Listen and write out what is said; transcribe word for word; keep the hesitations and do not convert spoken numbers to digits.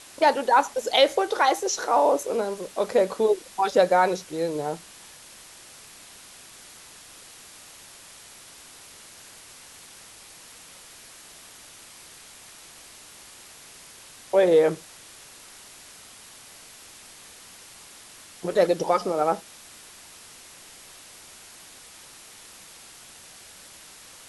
Ja, du darfst bis elf Uhr dreißig raus. Und dann so, okay, cool, brauche ich ja gar nicht gehen, ja. Oh je. Wird der gedroschen oder was?